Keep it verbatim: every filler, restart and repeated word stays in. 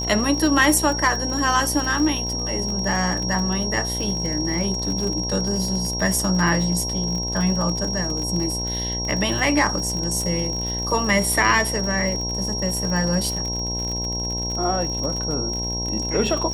é muito mais focado no relacionamento mesmo da, da mãe e da filha, né? E, tudo, e todos os personagens que estão em volta delas. Mas é bem legal. Se você começar, você vai, com certeza você vai gostar. Ai, que bacana. Eu já